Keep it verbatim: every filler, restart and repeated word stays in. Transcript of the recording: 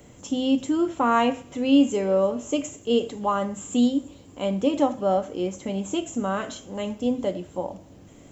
T two five three zero six eight one C and date of birth is twenty six March nineteen thirty four